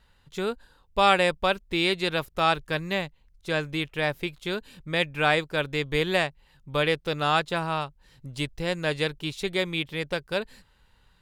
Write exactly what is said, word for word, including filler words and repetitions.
च प्हाड़ै पर तेज रफ्तार कन्नै चलदी ट्रैफिक च में ड्राइव करदे बेल्लै बड़े तनाऽ च हा जित्थै नजर किश गै मीटरें तक्कर